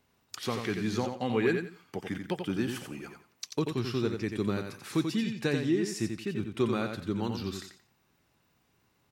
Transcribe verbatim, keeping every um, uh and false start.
cinq à dix ans en moyenne pour qu'ils portent des fruits. Autre chose avec les tomates, faut-il tailler ces pieds de tomates, demande Jocelyn.